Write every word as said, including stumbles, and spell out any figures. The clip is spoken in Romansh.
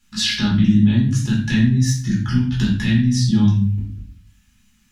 Stabiliment da tennis dil club da tennis Glion.